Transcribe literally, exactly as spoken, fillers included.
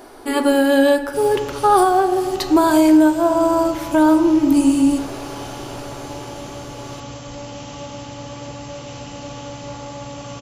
Never could part my love from me.